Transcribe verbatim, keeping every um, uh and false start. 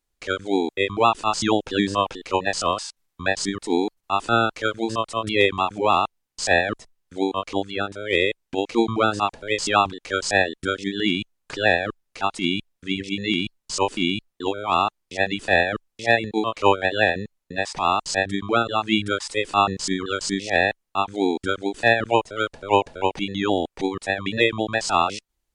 que vous et moi fassions plus ample connaissance, mais surtout, afin que vous entendiez ma voix, certes, vous en conviendrez, beaucoup moins appréciable que celle de Julie, Claire, Cathy, Virginie, Sophie, Laura, Jennifer, Jane ou encore Hélène, n'est-ce pas? C'est du moins l'avis de Stéphane sur le sujet. À vous de vous faire votre propre opinion pour terminer mon message.